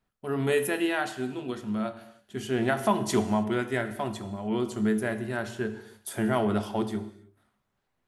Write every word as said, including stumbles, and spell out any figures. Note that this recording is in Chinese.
我准备在地下室弄个什么，就是人家放酒嘛，不是在地下室放酒嘛，我又准备在地下室存上我的好酒。